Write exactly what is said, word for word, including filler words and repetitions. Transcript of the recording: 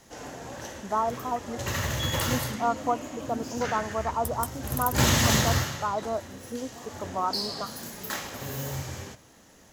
weil halt nicht, nicht äh, vorsichtig damit umgegangen wurde. Also erstens mal sind komplett beide süchtig geworden nach